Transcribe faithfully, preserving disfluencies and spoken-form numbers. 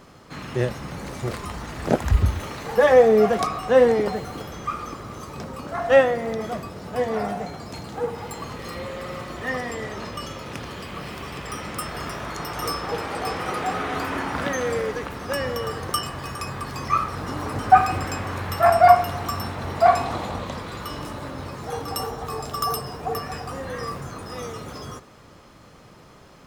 예. 네, 네, 네, 네, 네, 네, 네.